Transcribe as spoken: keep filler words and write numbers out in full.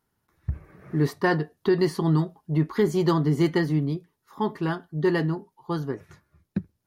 Le stade tenait son nom du président des États-Unis Franklin Delano Roosevelt.